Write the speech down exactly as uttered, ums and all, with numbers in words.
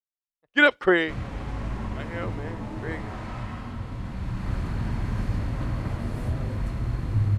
Get up, Craig. I am, man. Craig.